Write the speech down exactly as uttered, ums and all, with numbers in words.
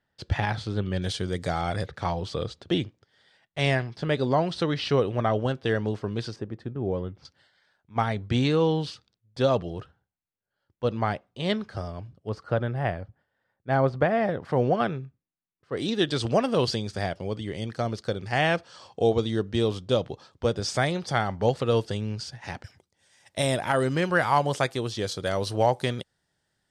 as pastors and ministers that God had caused us to be. And to make a long story short, when I went there and moved from Mississippi to New Orleans, my bills doubled, but my income was cut in half. Now, it's bad for one, for either just one of those things to happen, whether your income is cut in half or whether your bills double. But at the same time, both of those things happen. And I remember it almost like it was yesterday. I was walking